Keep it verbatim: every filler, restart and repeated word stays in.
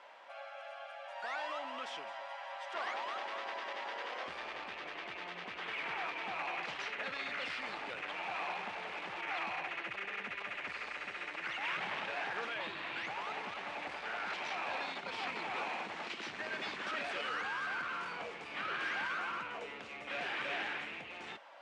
Final mission. Start. Heavy machine gun. Grenade. Heavy machine gun. Enemy tracer.